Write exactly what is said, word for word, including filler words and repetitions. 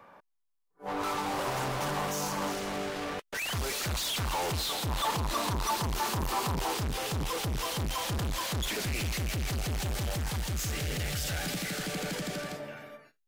See you next time.